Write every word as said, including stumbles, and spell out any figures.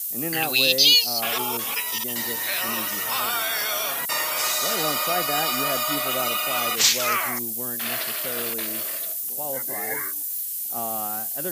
And in that Luigi? way, uh, it was, again, just an easy hide. Right alongside that, you had people that applied as well who weren't necessarily qualified. Uh, other